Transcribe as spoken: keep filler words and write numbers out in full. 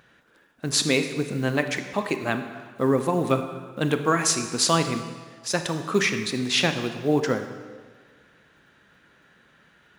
and Smith, with an electric pocket lamp, a revolver, and a brassey beside him, sat on cushions in the shadow of the wardrobe.